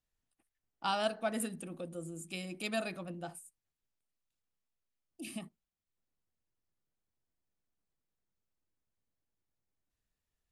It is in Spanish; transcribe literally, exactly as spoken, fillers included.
A ver, ¿cuál es el truco entonces? ¿Qué, qué me recomendás?